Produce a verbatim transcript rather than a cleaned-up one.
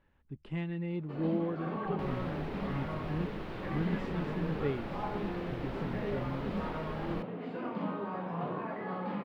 The cannonade roared and accompanied, and its deep, unceasing bass could be seen.